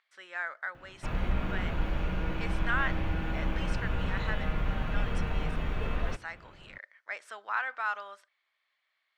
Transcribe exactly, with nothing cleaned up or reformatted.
our, our waistband, but it's not, at least for me, I haven't known it to be as easy to recycle here, right? So water bottles,